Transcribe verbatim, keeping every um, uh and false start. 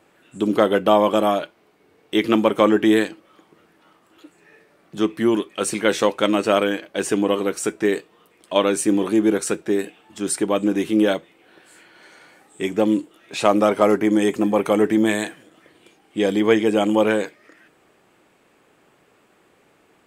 दुम का गड्ढा वगैरह एक नंबर क्वालिटी है। जो प्योर असील का शौक़ करना चाह रहे हैं ऐसे मुर्ग रख सकते और ऐसी मुर्गी भी रख सकते, जो इसके बाद में देखेंगे आप। एकदम शानदार क्वालिटी में, एक नंबर क्वालिटी में है। ये अली भाई का जानवर है।